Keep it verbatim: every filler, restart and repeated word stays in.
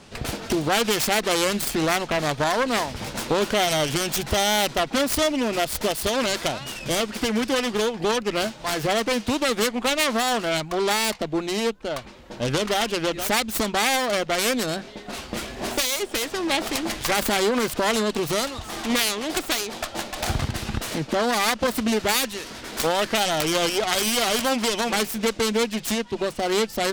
Tu vai deixar a Daiane desfilar no carnaval ou não? Ô, cara, a gente tá, tá pensando no, na situação, né, cara? É porque tem muito olho gordo, né? Mas ela tem tudo a ver com o carnaval, né? Mulata, bonita. É verdade, é verdade. Sabe sambar, é Daiane, né? Sei, sei sambar sim. Já saiu na escola em outros anos? Não, nunca saí. Então há possibilidade. Ó, cara, e aí, aí, aí vamos ver, vamos. Mas se depender de ti, tu gostaria de sair